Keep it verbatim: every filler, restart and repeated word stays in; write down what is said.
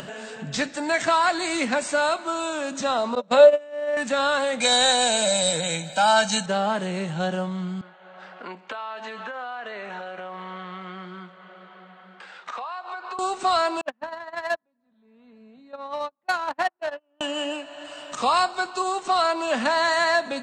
जितने खाली है सब जाम भर जाएंगे, ताजदारे हरम ताजदारे हरम। ख्वाब तूफान है बिजलियों का है डर, ख्वाब तूफान है